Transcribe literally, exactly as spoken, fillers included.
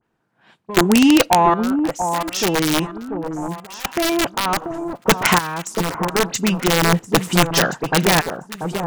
For we are essentially wrapping up the past in order to begin the future. Again,